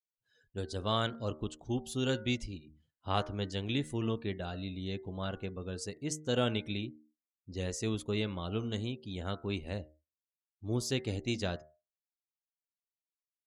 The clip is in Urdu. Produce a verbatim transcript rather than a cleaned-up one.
جو جوان اور کچھ خوبصورت بھی تھی، ہاتھ میں جنگلی پھولوں کی ڈالی لیے کمار کے بغل سے اس طرح نکلی جیسے اس کو یہ معلوم نہیں کہ یہاں کوئی ہے۔ منہ سے کہتی جاتی